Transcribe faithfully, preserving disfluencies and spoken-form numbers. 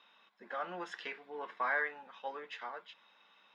The gun was capable of firing hollow charge.